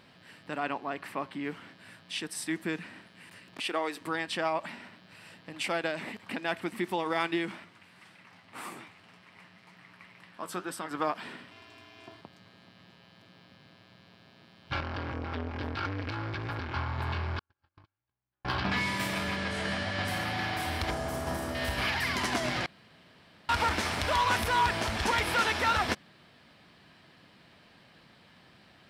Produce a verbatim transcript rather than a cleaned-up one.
that I don't like, fuck you. Shit's stupid. You should always branch out and try to connect with people around you. That's what this song's about.